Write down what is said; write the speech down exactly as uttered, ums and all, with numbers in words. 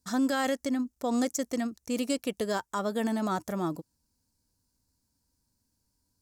അഹങ്കാരത്തിനും പൊങ്ങച്ചത്തിനും തിരികെ കിട്ടുക അവഗണന മാത്രമാകും.